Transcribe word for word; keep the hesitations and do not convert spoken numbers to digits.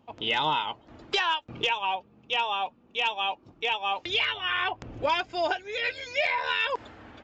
Yellow. Yellow. Yellow. Yellow. Yellow. Yellow. Yellow. Waffle. Yellow.